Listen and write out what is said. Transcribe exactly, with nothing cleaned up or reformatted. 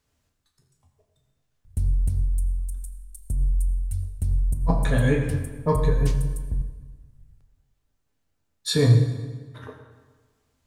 Ok, ok. Sì.